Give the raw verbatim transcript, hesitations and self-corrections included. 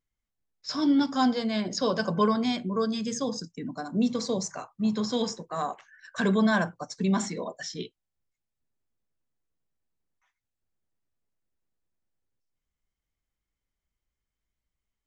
そんな感じでね、そう、だからボロネ、ボロネーゼソースっていうのかな、ミートソースか、ミートソースとか、カルボナーラとか作りますよ、私。